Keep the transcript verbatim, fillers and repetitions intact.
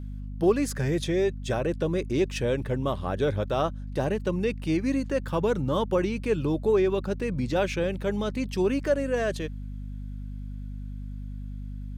Police કહે છે, જ્યારે તમે એક શયનખંડમાં હાજર હતા ત્યારે તમને કેવી રીતે ખબર ન પડી કે લોકો એ વખતે બીજા શયનખંડમાંથી ચોરી કરી રહ્યા છે?